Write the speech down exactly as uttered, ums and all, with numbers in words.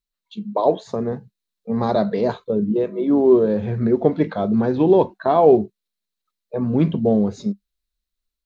de balsa, né? Em mar aberto ali é meio, é meio complicado, mas o local é muito bom, assim.